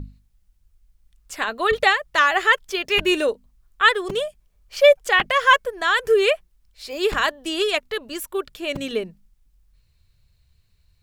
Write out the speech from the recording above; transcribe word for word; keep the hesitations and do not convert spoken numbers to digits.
ছাগলটা তার হাত চেটে দিল আর উনি সেই চাটা হাত না ধুয়ে সেই হাত দিয়েই একটা বিস্কুট খেয়ে নিলেন।